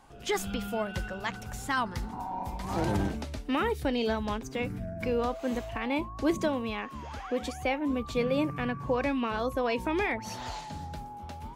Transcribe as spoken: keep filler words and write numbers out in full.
just before the galactic salmon. My funny little monster grew up on the planet Wisdomia, which is seven bajillion and a quarter miles away from Earth.